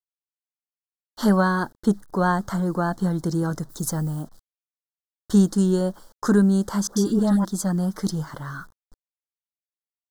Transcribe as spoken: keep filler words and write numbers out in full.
해와 빛과 달과 별들이 어둡기 전에 비 뒤에 구름이 다시 일어나기 전에 그리하라.